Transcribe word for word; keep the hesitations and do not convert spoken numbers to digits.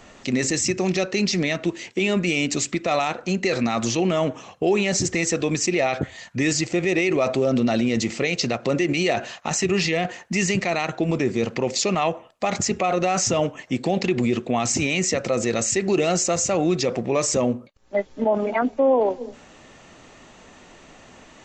que necessitam de atendimento em ambiente hospitalar, internados ou não, ou em assistência domiciliar. Desde fevereiro, atuando na linha de frente da pandemia, a cirurgiã diz encarar como dever profissional participar da ação e contribuir com a ciência a trazer a segurança à saúde à população. Nesse momento,